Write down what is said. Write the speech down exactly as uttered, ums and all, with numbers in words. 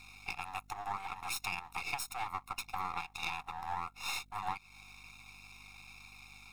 And that the more you understand the history of a particular idea, the more you're like